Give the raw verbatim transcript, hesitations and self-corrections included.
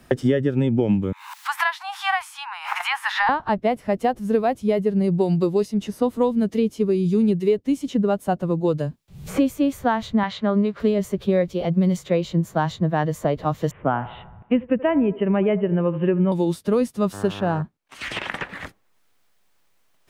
Ядерные бомбы. Пострашнее Хиросимы. Где США опять хотят взрывать ядерные бомбы? восемь часов ровно третьего июня две тысячи двадцатого года. си си slash National Nuclear Security Administration slash Nevada Site Office slash Испытание термоядерного взрывного устройства в США.